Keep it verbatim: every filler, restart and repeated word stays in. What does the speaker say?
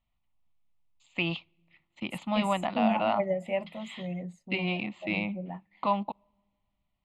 Sí, sí, es muy Es buena, la una verdad. joya, ¿cierto? Sí, es una Sí, buena sí, película. concu